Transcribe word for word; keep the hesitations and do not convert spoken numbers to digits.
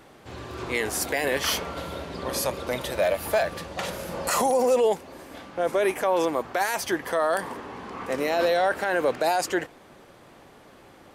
in Spanish or something to that effect. Cool little, my buddy calls them a bastard car, and yeah, they are kind of a bastard.